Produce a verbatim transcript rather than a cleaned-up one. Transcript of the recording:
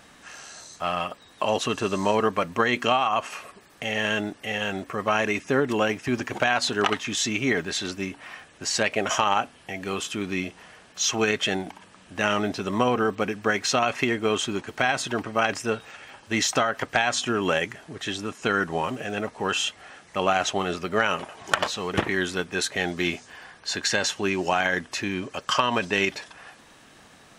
uh, also to the motor, but break off and and provide a third leg through the capacitor, which you see here. This is the the second hot, and goes through the switch and down into the motor, but it breaks off here, goes through the capacitor, and provides the the start capacitor leg, which is the third one, and then of course the last one is the ground. And so it appears that this can be successfully wired to accommodate